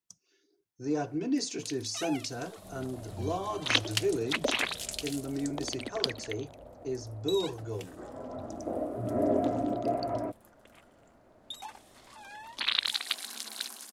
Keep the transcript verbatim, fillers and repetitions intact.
The administrative centre and largest village in the municipality is Burgum.